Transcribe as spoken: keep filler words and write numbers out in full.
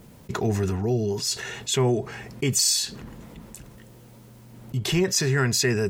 over the roles. So it's, you can't sit here and say that